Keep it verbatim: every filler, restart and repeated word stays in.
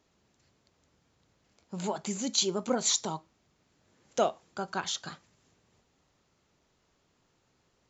вот изучи вопрос что то какашка